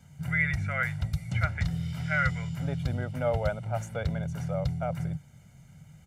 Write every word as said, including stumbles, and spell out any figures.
Really sorry, traffic terrible. Literally moved nowhere in the past thirty minutes or so, absolutely